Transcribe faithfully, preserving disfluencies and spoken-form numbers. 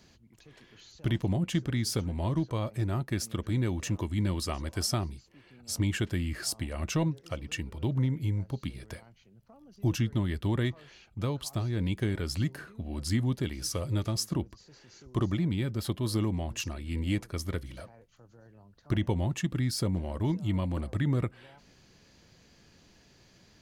Pri pomoči pri samomoru pa enake strupene učinkovine vzamete sami. Zmešate jih s pijačo ali čim podobnim in popijete. Očitno je torej, da obstaja nekaj razlik v odzivu telesa na ta strup. Problem je, da so to zelo močna in jedka zdravila. Pri pomoči pri samomoru imamo na primer